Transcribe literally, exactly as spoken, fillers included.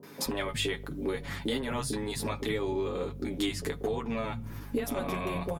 У меня вообще как бы... Я ни разу не смотрел гейское порно. Я смотрю гей-порно.